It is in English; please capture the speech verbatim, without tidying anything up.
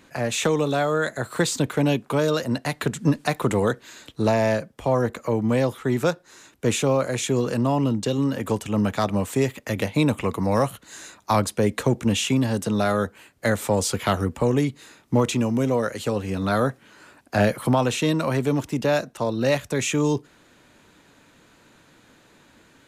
Uh, Seola Lauer ar Chrisna Crina Gael in Ecuador le Páric ó Mailchríomha. Bei seo ar siúil in Anlan Dillon I Gultalan Macadam ó Fiach ag a héanach le gomórach, agus bei Cópanna Sínathe den Lauer ar fáil sa Carrú Pólaí, Mórtín ó Muilor a cheoltaí an Lauer. Uh, Chomála sin ó heh imachtaí de tá lecht ar siúil